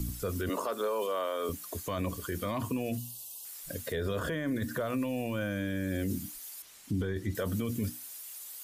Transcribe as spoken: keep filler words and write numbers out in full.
קצת במיוחד לאור התקופה הנוכחית. אנחנו כאזרחים נתקלנו בהתאבנות